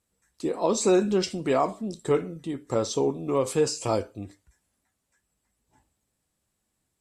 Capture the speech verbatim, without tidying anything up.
Die ausländischen Beamten können die Person nur festhalten.